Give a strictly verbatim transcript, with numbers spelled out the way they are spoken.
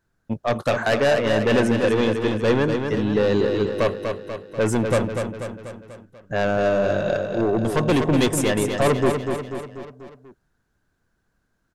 اكتر حاجه يعني ده لازم تقريبا يتقال دايما ال- ال- الطرب، لازم طرب. آه وبفضل يكون ميكس يعني طرب